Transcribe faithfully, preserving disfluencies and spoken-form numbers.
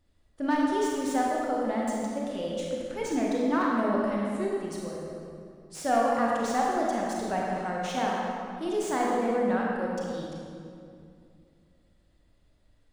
The monkeys threw several coconuts into the cage, but the prisoner did not know what kind of fruit these were. So, after several attempts to bite the hard shell, he decided they were not good to eat.